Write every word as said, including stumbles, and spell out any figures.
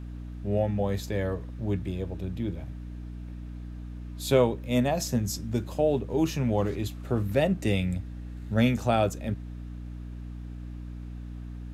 warm, moist air would be able to do that. So in essence, the cold ocean water is preventing rain clouds and